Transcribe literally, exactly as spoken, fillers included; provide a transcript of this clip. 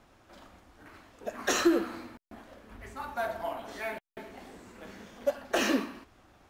It's not that hard. Yeah.